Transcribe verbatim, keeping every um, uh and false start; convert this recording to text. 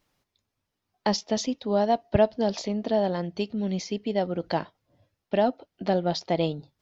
Està situada prop del centre de l'antic municipi de Brocà, prop del Bastareny.